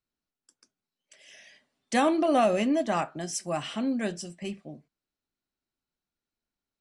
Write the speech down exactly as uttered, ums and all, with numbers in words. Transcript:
Down below in the darkness were hundreds of people.